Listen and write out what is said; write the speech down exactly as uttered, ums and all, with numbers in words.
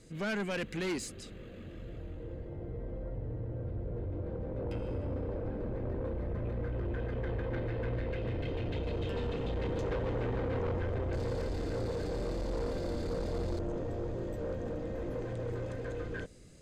Very, very pleased.